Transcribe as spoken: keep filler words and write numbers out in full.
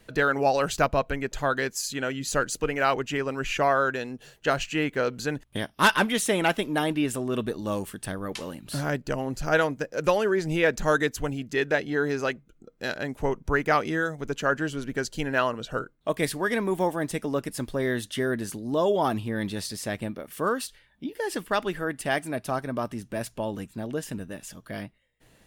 Darren Waller step up and get targets. You know, you start splitting it out with Jalen Richard and Josh Jacobs. And yeah, I, I'm just saying, I think ninety is a little bit low for Tyrell Williams. I don't. I don't. Th- the only reason he had targets when he did that year, his like, end quote, breakout year with the Chargers, was because Keenan Allen was hurt. Okay, so we're going to move over and take a look at some players Jared is low on here in just a second. But first, you guys have probably heard Tags and I talking about these best ball leagues. Now listen to this, okay?